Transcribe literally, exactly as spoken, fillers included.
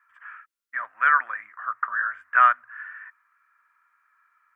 you know, literally her career is done.